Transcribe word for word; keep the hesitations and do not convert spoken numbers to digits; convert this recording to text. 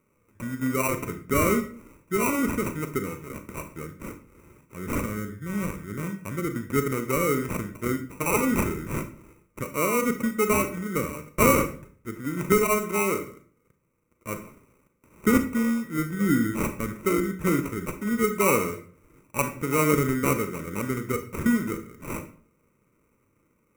Do you like to go? You know, I was just looking at that calculator. I was saying, yeah, you know, I'm going to be giving away some big prizes to other people like you now. And if you feel like going, at fifty reviews and thirty patients, even though I'm throwing in another one and I'm going to get two winners.